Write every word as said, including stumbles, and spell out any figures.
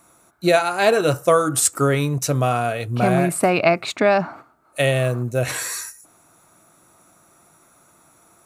Yeah, I added a third screen to my Mac. Can we say extra? And uh,